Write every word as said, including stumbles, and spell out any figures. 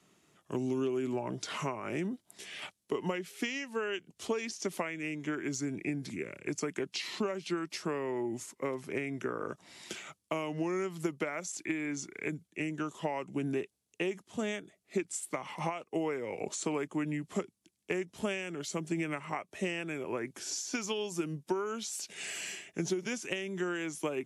a really long time. But my favorite place to find anger is in India. It's like a treasure trove of anger. Um, one of the best is an anger called When the Eggplant Hits the Hot Oil. So like when you put eggplant or something in a hot pan and it like sizzles and bursts. And so this anger is like